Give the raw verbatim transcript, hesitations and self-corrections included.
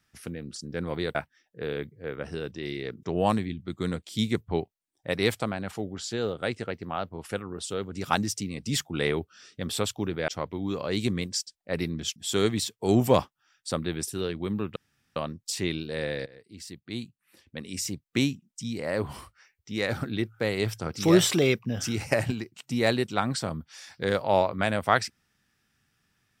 fornemmelsen, den var ved at, øh, hvad hedder det, druerne ville begynde at kigge på, at efter man er fokuseret rigtig, rigtig meget på Federal Reserve og de rentestigninger, de skulle lave, jamen så skulle det være toppet ud, og ikke mindst, at en service over, som det vist hedder i Wimbledon, til øh, E C B. Men E C B, de er jo, de er jo lidt bagefter. De Fodslæbende. Er, de, er, de er lidt langsomme, øh, og man er jo faktisk